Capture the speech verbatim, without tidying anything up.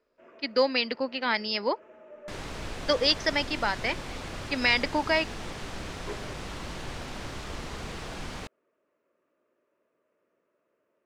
कि दो मेंढकों की कहानी है वो। तो एक समय की बात है कि मेंढकों का एक